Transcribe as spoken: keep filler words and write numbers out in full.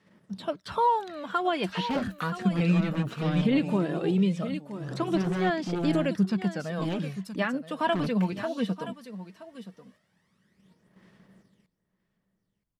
처, 처음 하와이에 갔어요. 아, 벨리코예요. 이민선. 벨리코예요. 천구백삼 년 일월에 도착했잖아요. 양쪽 할아버지가 거기 타고 계셨던 거.